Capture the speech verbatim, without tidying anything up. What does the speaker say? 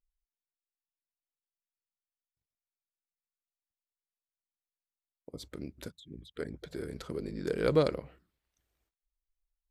Ouais, c'est pas une, peut-être- c'est pas une, peut-être une très bonne idée d'aller là-bas alors.